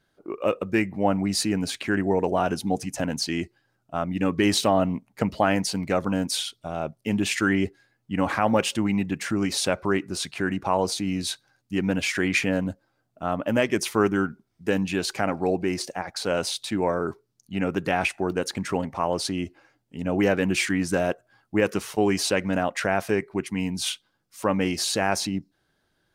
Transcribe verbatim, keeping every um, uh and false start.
a, a big one we see in the security world a lot is multi-tenancy. Um, you know, based on compliance and governance, uh, industry, you know, how much do we need to truly separate the security policies, the administration? Um, and that gets further than just kind of role-based access to our, you know, the dashboard that's controlling policy. You know, we have industries that we have to fully segment out traffic, which means from a SASE